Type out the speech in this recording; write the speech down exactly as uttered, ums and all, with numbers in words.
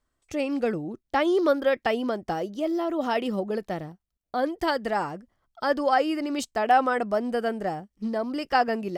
ಟ್ರೇನ್‌ಗಳು time ಅಂದ್ರ time ಅಂತ ಯಲ್ಲಾರೂ ಹಾಡಿ ಹೊಗಳ್ತಾರ ಅಂಥಾದ್ರಾಗ್ ಅದು ಐದು ನಿಮಿಷ್ ತಡಾಮಾಡ್ ಬಂದದಂದ್ರ ನಂಬ್ಲಿಕ್ಕಾಗಂಗಿಲ್ಲ.